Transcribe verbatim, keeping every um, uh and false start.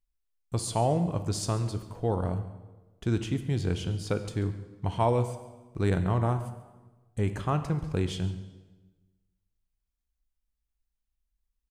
A psalm of the sons of Korah, to the chief musician, set to Mahalath Leanodath, a contemplation.